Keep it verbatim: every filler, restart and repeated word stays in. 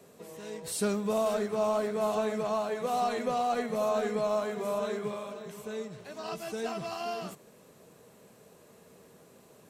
Say vay vay vay vay vay vay vay vay vay vay. İmam Mustafa.